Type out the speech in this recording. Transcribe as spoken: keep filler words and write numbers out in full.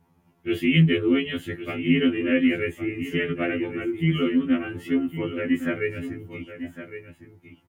Los siguientes dueños se expandieron el área residencial para convertirlo en una mansión fortaleza renacentista.